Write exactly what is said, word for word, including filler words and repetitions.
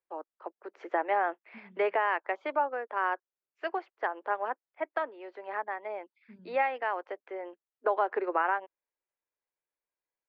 더 덧붙이자면 음. 내가 아까 십억을 다 쓰고 싶지 않다고 하, 했던 이유 중에 하나는 이 음. 아이가 어쨌든 너가 그리고 말한